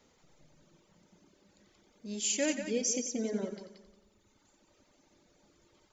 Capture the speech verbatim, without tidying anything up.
Еще десять минут.